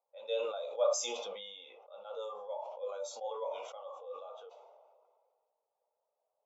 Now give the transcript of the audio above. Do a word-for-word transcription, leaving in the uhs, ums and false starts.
and then like what seems to be another rock or like a smaller rock in front of a larger.